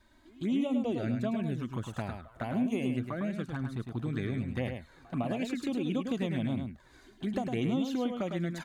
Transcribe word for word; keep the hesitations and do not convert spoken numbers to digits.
일 년 더 연장을 해줄 것이다 라는 게 이제 파이낸셜 타임스의 보도 내용인데, 만약에 실제로 이렇게 되면은 일단 내년 시월까지는